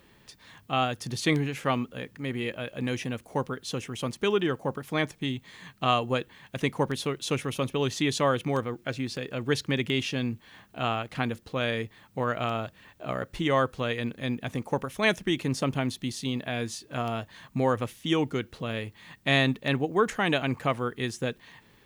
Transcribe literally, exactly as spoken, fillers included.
Uh, to distinguish it from uh, maybe a, a notion of corporate social responsibility or corporate philanthropy, uh, what I think corporate so- social responsibility, C S R, is more of a, as you say, a risk mitigation uh, kind of play or uh, or a P R play, and and I think corporate philanthropy can sometimes be seen as uh, more of a feel-good play. And and what we're trying to uncover is that